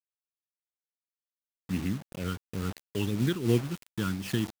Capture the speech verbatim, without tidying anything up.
Hı hı. Evet, evet. Olabilir, olabilir. Yani şey